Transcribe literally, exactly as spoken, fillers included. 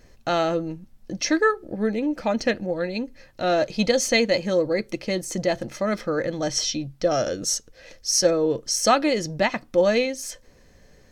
Um, trigger warning, content warning. Uh, he does say that he'll rape the kids to death in front of her unless she does. So, Saga is back, boys!